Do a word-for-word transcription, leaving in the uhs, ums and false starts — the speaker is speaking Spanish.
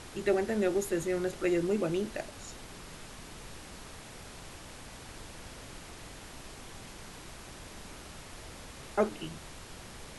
Y tengo entendido que ustedes tienen unas playas muy bonitas. Ok.